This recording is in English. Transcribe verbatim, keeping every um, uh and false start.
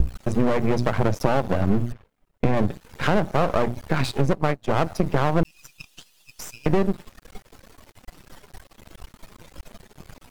has new ideas for how to solve them, and kind of felt like, gosh, is it my job to galvanize?